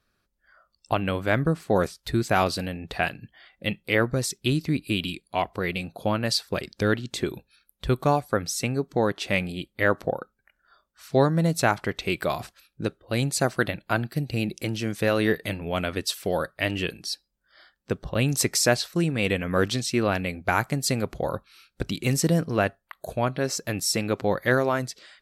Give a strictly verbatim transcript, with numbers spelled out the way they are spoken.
On November fourth, two thousand ten, an Airbus A three eighty operating Qantas Flight thirty-two took off from Singapore Changi Airport. Four minutes after takeoff, the plane suffered an uncontained engine failure in one of its four engines. The plane successfully made an emergency landing back in Singapore, but the incident led Qantas and Singapore Airlines